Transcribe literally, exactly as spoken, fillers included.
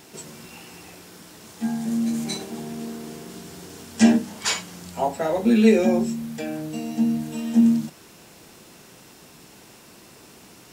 I'll probably live